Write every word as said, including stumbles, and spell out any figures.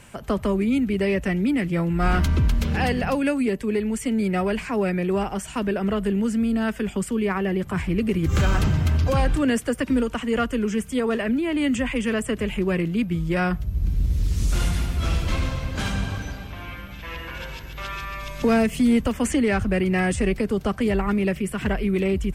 تطاوين بداية من اليوم. الأولوية للمسنين والحوامل وأصحاب الأمراض المزمنة في الحصول على لقاح الجريب. وتونس تستكمل التحضيرات اللوجستية والأمنية لإنجاح جلسات الحوار الليبية. وفي تفاصيل أخبارنا، شركات الطاقية العاملة في صحراء ولاية